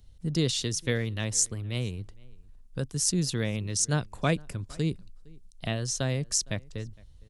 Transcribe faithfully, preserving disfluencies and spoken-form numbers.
The dish is very nicely made, but the suzerain is not quite complete, as I expected.